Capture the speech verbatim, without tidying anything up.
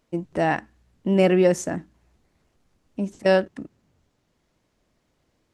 Está nerviosa. Esto,